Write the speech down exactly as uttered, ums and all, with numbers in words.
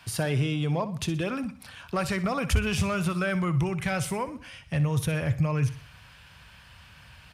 Say here your mob to Deadly. I'd like to acknowledge traditional owners of the land we broadcast from and also acknowledge